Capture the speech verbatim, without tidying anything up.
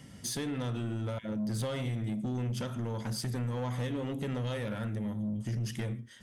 وصلنا الديزاين يكون شكله حسيت ان هو حلو، ممكن نغير عندي، ما هو مفيش مشكلة.